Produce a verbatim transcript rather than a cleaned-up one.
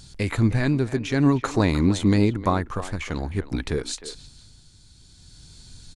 A compend of the general claims made by professional hypnotists.